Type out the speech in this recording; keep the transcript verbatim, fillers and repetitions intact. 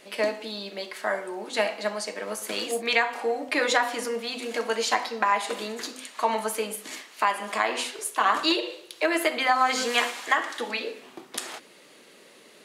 Make Make For You, já, já mostrei pra vocês. O Miracle, que eu já fiz um vídeo, então eu vou deixar aqui embaixo o link, como vocês fazem cachos, tá? E eu recebi da lojinha Natui